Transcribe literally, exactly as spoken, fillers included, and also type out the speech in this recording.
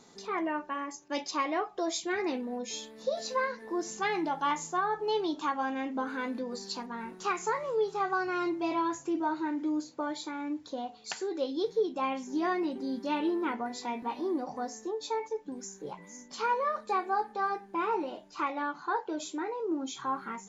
کلاغ است و کلاغ دشمن موش. هیچ وقت گوسفند و قصاب نمی توانند با هم دوست شوند. کسانی می توانند به راستی با هم دوست باشند که سود یکی در زیان دیگری نباشد و این نخستین شرط دوستی است. کلاغ جواب داد بله، کلاغ ها دشمن موش ها هستند.